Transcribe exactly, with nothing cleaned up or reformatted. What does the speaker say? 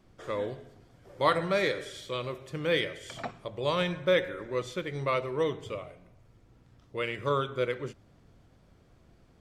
Bartimaeus, son of Timaeus, a blind beggar, was sitting by the roadside. When he heard that it was